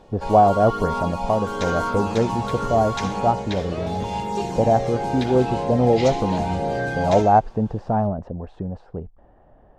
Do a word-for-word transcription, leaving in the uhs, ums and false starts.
This wild outbreak on the part of Tola so greatly surprised and shocked the other women that after a few words of general reprimand, they all lapsed into silence and were soon asleep.